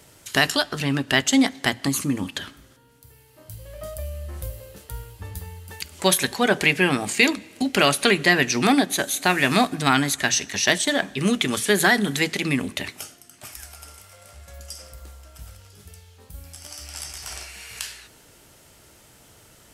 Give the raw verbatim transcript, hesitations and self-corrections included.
Pekla, vreme pečenja petnaest minuta. Posle kora pripremamo fil, u preostalih devet žumanaca stavljamo dvanaest kašika šećera i mutimo sve zajedno dve do tri minute.